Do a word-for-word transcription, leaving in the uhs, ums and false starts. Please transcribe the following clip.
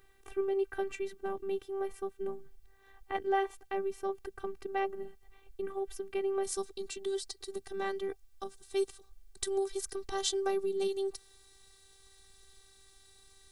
through many countries without making myself known. At last I resolved to come to Baghdad, in hopes of getting myself introduced to the commander of the faithful, to move his compassion by relating to